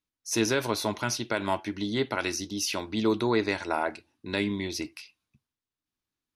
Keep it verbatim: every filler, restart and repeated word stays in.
Ses œuvres sont principalement publiées par les éditions Billaudot et Verlag, Neue Musik.